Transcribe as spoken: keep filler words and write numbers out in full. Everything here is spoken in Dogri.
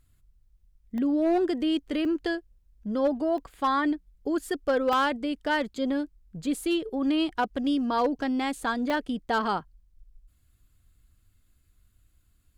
लुओंग दी त्रीमत, नोगोक फान उस परोआर दे घर च न जिसी उ'नें अपनी माऊ कन्नै सांझा कीता हा।